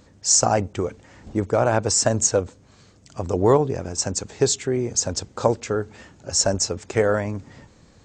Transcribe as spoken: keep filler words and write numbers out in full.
side to it. You've got to have a sense of, of the world, you have a sense of history, a sense of culture, a sense of caring,